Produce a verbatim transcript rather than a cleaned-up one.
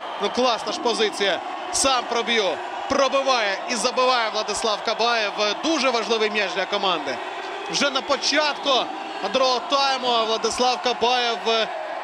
Ну, класна ж позиція. Сам проб'ю. Пробиває і забиває Владислав Кабаєв. Дуже важливий м'яч для команди. Вже на початку другого тайму Владислав Кабаєв